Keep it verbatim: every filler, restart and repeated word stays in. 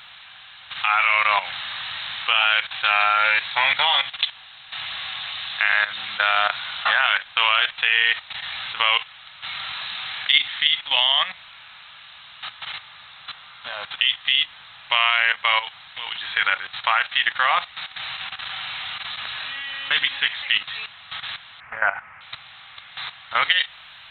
I don't know. But uh, it's Hong Kong. And uh, yeah, so I'd say it's about eight feet long. Yeah, it's eight feet by about, what would you say that is, five feet across? Maybe six feet. Yeah. Okay.